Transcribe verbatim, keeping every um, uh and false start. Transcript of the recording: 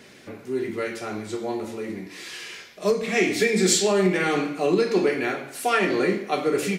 Really great time. It was a wonderful evening. Okay, things are slowing down a little bit now. Finally, I've got a few